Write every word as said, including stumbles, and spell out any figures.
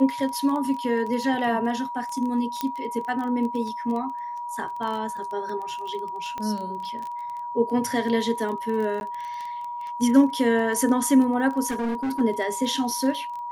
Concrètement, vu que déjà la majeure partie de mon équipe n'était pas dans le même pays que moi, ça n'a pas, ça n'a pas vraiment changé grand-chose. Mmh. Donc, euh, au contraire, là, j'étais un peu... Euh... Disons que c'est dans ces moments-là qu'on s'est rendu compte qu'on était assez chanceux.